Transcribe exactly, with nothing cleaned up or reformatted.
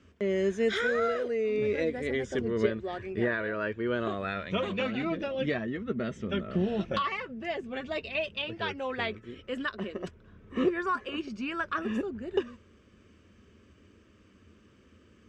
Is it's Lily, oh aka like Superman. Yeah, we were like, we went all out. And no, no, you have that like. Yeah, you have the best one. The though. Cool thing. I have this, but it's like ain't, ain't got no like. It's not good. Here's all H D. Like I look so good in it.